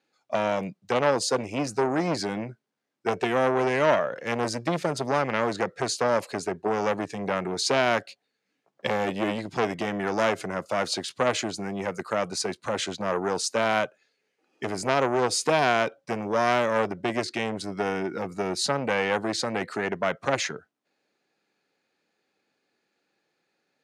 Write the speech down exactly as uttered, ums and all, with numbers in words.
Um, then all of a sudden, he's the reason that they are where they are. And as a defensive lineman, I always got pissed off because they boil everything down to a sack. And you know, you can play the game of your life and have five, six pressures, and then you have the crowd that says pressure is not a real stat. If it's not a real stat, then why are the biggest games of the of the Sunday, every Sunday, created by pressure?